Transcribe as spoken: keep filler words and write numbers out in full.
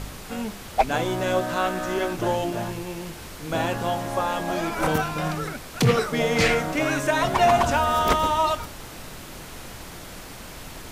ในแนวทางเที่ยงตรงแม้ท้องฟ้ามืดมนโปรดปีที่แสงเดชา